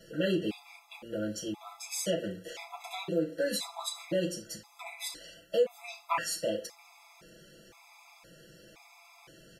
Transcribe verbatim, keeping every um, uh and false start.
maybe nineteen ninety-seven. Lloyd Booth was related to every aspect